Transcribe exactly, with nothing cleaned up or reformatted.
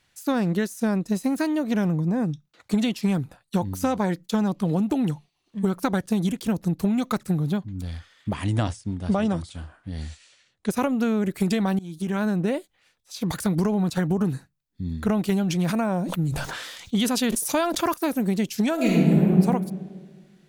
마크스와 엥겔스한테 생산력이라는 거는 굉장히 중요합니다. 역사 음. 발전의 어떤 원동력, 음. 뭐 역사 발전을 일으키는 어떤 동력 같은 거죠. 네, 많이 나왔습니다. 많이 나왔죠. 예. 그 사람들이 굉장히 많이 얘기를 하는데 사실 막상 물어보면 잘 모르는 음. 그런 개념 중에 하나입니다. 이게 사실 서양 철학사에서는 굉장히 중요한 개념이에요. 철학